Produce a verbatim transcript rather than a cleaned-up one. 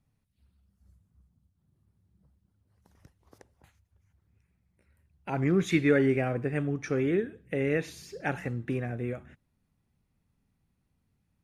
A mí un sitio allí que me apetece mucho ir es Argentina, tío.